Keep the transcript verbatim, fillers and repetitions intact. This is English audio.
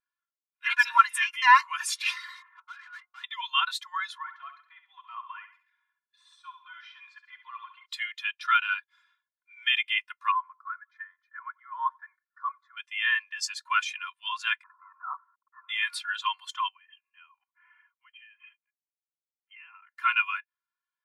Anybody want to take that? Question. I, I, I do a lot of stories where I talk to people about, like, solutions that people are looking to to try to mitigate the problem of climate change. And what you often come to at the end is this question of, well, is that going to be enough? And the answer is almost always no, which is, yeah, kind of a